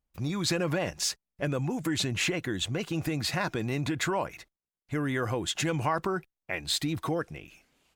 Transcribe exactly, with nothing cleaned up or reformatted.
news and events, and the movers and shakers making things happen in Detroit. Here are your hosts, Jim Harper and Steve Courtney.